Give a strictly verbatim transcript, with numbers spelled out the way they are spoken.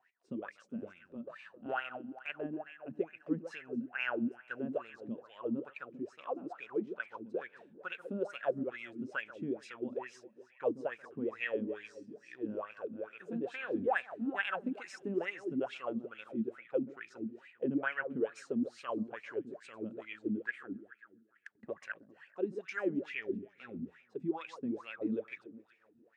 some extent. But um, and then I think Britain and the Netherlands got one, and other countries said, oh, that's good, we should have one too. But at first, like, everybody used the same tune, so what is God Save the Queen here was, you know, I don't know, Finnish. Yeah, I think it still is the national anthem in a few different countries, and in America it's some song, patriotic song that they use in a different context. But it's a dreary tune. So if you watch things like the Olympics,